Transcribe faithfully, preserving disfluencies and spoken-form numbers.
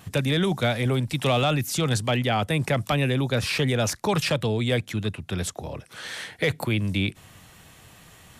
di De Luca e lo intitola La lezione sbagliata. In campagna De Luca sceglie la scorciatoia e chiude tutte le scuole. E quindi